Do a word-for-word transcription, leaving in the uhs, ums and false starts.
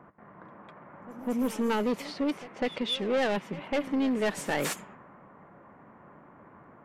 Rruz-nneɣ di tefsut tettak acbiɣ ɣer tebḥirt-nni n Versailles.